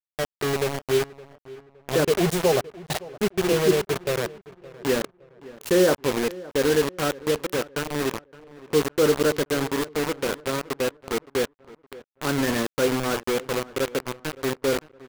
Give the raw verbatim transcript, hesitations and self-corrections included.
ya da ucuz olan bir sürü ya şey yapabilir. Ya öyle bir tatil yapacaksan ne bileyim. Çocukları bırakacağım birisi olur da rahat eder. Annene, kayınvalideye falan bırakabilirsen çocukları